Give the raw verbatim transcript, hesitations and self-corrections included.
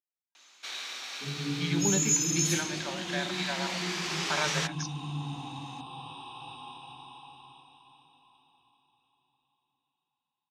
Hirigunetik bi kilometro eta erdira dago, Arralderantz.